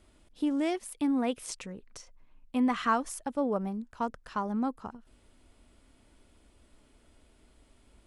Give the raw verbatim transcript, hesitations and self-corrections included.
He lives in Lake Street, in the house of a woman called Kalamokhov.